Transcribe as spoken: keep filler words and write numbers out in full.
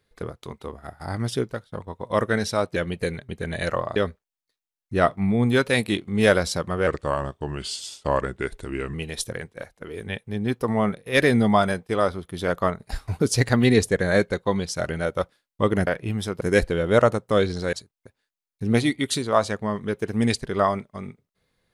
tuntuu vähän hämmäsyltä, se on koko organisaatio, miten, miten ne eroaa. Joo. Ja mun jotenkin mielessä, mä vertaan aina komissaarin tehtäviä ministerin tehtäviä, niin, niin nyt on mun erinomainen tilaisuus kysyä, joka on sekä ministerinä että komissaarina, että voiko näitä ihmisiltä tehtäviä verrata toisinsa. Esimerkiksi yksi asia, kun mä mietin, että ministerillä on, on